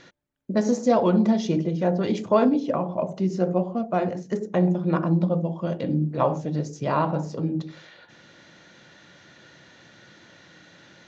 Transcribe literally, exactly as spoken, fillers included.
Das ist sehr unterschiedlich. Also, ich freue mich auch auf diese Woche, weil es ist einfach 'ne andere Woche im Laufe des Jahres und